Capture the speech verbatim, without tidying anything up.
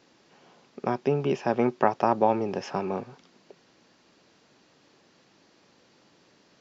Nothing Beats having Prata Bomb in The Summer